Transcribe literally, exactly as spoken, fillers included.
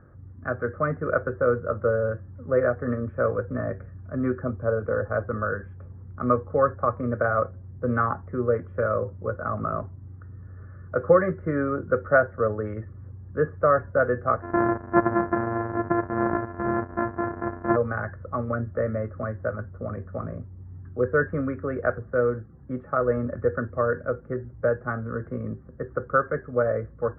After twenty-two episodes of the Late Afternoon Show with Nick, a new competitor has emerged. I'm of course talking about the Not Too Late Show with Elmo. According to the press release, this star-studded talk show Max on Wednesday, May twenty-seventh, twenty twenty. With thirteen weekly episodes, each highlighting a different part of kids' bedtime routines, it's the perfect way for